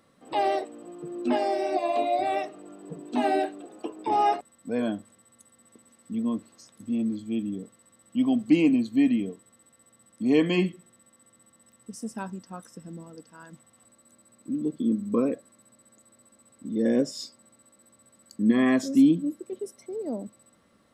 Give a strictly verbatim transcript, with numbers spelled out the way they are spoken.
Later, you're gonna be in this video. You're gonna be in this video. You hear me? This is how he talks to him all the time. You look at your butt. Yes. Nasty. Look at his tail.